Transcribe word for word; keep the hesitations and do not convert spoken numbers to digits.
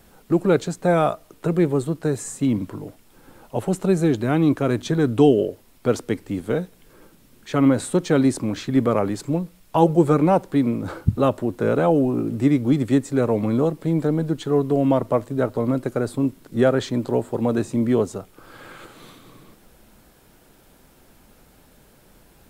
Lucrurile acestea trebuie văzute simplu. Au fost treizeci de ani în care cele două perspective, și anume socialismul și liberalismul, au guvernat prin, la putere, au diriguit viețile românilor prin intermediul celor două mari partide actualmente care sunt iarăși într-o formă de simbioză.